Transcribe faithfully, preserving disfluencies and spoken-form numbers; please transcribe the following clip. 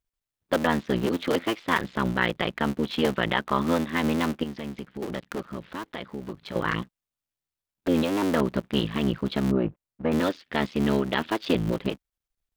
Tập đoàn sở hữu chuỗi khách sạn Sòng Bài tại Campuchia và đã có hơn hai mươi năm kinh doanh dịch vụ đặt cược hợp pháp tại khu vực châu Á. Từ những năm đầu thập kỷ hai nghìn không trăm mười, Venus Casino đã phát triển một hệ